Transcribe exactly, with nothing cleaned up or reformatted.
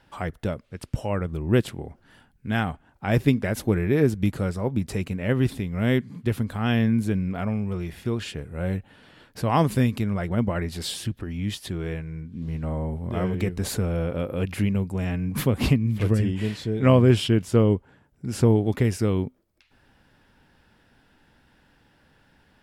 hyped up. It's part of the ritual. Now, I think that's what it is because I'll be taking everything, right? Different kinds, and I don't really feel shit, right? So I'm thinking like my body's just super used to it, and you know yeah, I would get this uh, uh, adrenal gland fucking fatigue and shit and all this shit. So, so okay, so